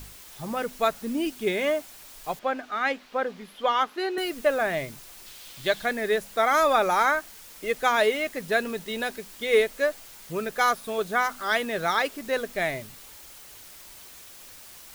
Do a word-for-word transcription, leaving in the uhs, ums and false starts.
हमर पत्नीके अपन आँखि पर विश्वासे नहि भेलनि जखन रेस्तरांवाला एकाएक जन्मदिनक केक हुनका सोझाँ आनि राखि देलकनि।